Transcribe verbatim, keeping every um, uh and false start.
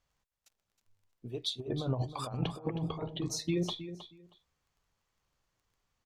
Wird hier immer noch Brandrodung praktiziert?